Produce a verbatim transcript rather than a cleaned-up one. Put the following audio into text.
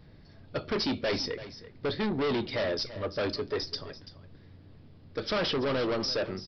A pretty basic, but who really cares on a boat of this type? The Fleischer one oh one seven